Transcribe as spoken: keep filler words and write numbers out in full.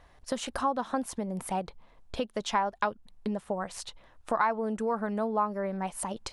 So she called a huntsman and said, "Take the child out in the forest, for I will endure her no longer in my sight."